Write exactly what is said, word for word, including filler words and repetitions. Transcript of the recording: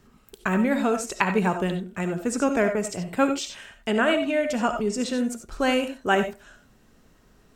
I'm your host, Abby Halpin. I'm a physical therapist and coach, and I am here to help musicians play life